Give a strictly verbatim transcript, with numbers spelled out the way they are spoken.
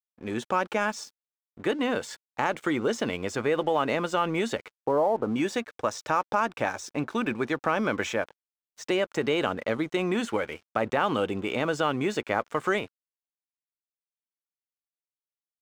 News podcasts? Good news. Ad-free listening is available on Amazon Music for all the music plus top podcasts included with your Prime membership. Stay up to date on everything newsworthy by downloading the Amazon Music app for free.